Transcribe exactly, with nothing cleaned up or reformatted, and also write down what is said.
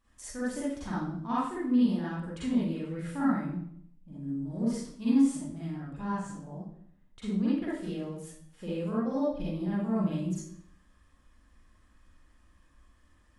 discursive tongue offered me an opportunity of referring, in the most innocent manner possible, to Winterfield's favorable opinion of Romayne's